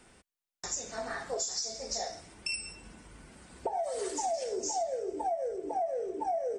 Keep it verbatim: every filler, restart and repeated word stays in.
健康码或小身份证。